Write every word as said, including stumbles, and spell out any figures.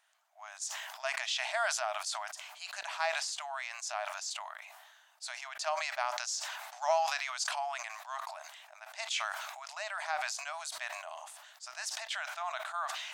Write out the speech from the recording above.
was like a Scheherazade of sorts. He could hide a story inside of a story. So he would tell me about this brawl that he was calling in Brooklyn, and the pitcher who would later have his nose bitten off. So this pitcher had thrown a curve,